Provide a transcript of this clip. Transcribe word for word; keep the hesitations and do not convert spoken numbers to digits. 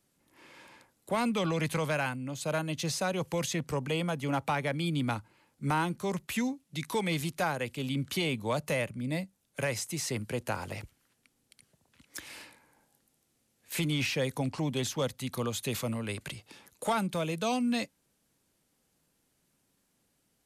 Quando lo ritroveranno sarà necessario porsi il problema di una paga minima, ma ancor più di come evitare che l'impiego a termine resti sempre tale. Finisce e conclude il suo articolo Stefano Lepri. Quanto alle donne,